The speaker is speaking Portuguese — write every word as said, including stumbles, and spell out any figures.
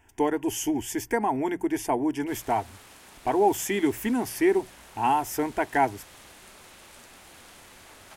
Vitória do Sul, Sistema Único de Saúde no Estado, para o auxílio financeiro às Santa Casas.